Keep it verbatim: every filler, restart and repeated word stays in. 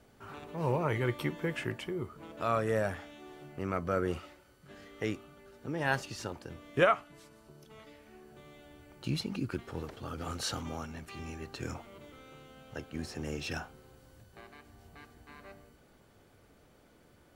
Oh, wow, you got a cute picture, too. Oh, yeah. Me and my bubby. Hey, let me ask you something. Yeah? Do you think you could pull the plug on someone if you needed to? Like euthanasia?